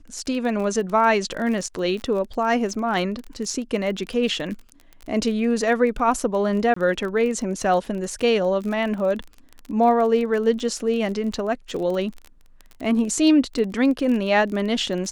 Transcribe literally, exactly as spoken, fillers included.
Stephen was advised earnestly to apply his mind to seek an education, and to use every possible endeavor to raise himself in the scale of manhood, morally, religiously, and intellectually, and he seemed to drink in the admonitions